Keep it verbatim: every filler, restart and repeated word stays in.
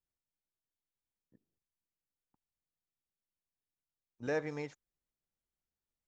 Levemente.